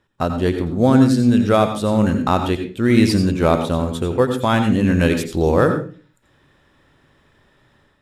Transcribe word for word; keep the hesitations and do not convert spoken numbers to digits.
Object one is in the drop zone and object three is in the drop zone, so it works fine in Internet Explorer.